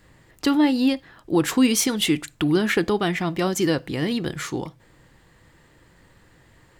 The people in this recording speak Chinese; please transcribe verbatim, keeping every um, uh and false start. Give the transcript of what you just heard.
就万一我出于兴趣读的是豆瓣上标记的别的一本书，